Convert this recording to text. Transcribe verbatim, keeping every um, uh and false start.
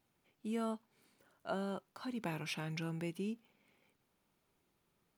یا کاری براش انجام بدی،